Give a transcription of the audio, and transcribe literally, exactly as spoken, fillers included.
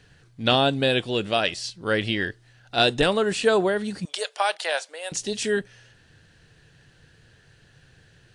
non-medical advice right here. Uh, download our show wherever you can get podcasts, man. Stitcher,